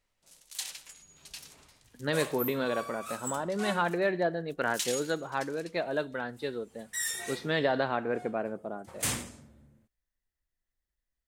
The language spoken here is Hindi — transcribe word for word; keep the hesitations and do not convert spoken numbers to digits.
नहीं, मैं कोडिंग वगैरह पढ़ाते हैं। हमारे में हार्डवेयर ज़्यादा नहीं पढ़ाते, वो सब हार्डवेयर के अलग ब्रांचेज होते हैं, उसमें ज़्यादा हार्डवेयर के बारे में पढ़ाते हैं।